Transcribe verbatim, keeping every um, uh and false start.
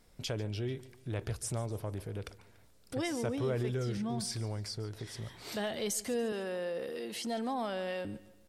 challenger la pertinence de faire des feuilles de temps. Oui, ça oui, peut aller là aussi loin que ça, effectivement. Ben, est-ce que euh, finalement, euh,